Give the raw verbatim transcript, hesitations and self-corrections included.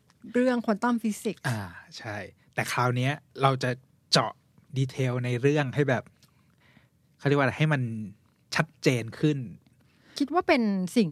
เรื่องควอนตัมฟิสิกส์อ่าใช่แต่คราวนี้เราจะเจาะดีเทลในเรื่องให้แบบเขาเรียกว่าอะไรให้มันชัดเจนขึ้นคิดว่าเป็นสิ่ง